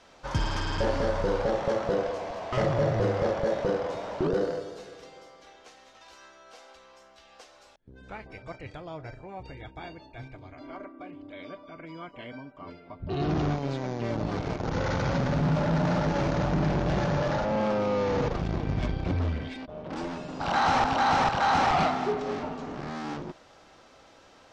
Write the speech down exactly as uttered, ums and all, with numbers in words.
Kaikki kotitalouden ruoka- ja päivittäistavaratarpeen teille tarjoaa Teemon kauppa.